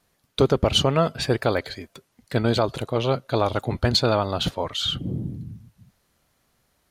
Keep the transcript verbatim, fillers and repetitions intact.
Tota persona cerca l'èxit, que no és altra cosa que la recompensa davant l'esforç.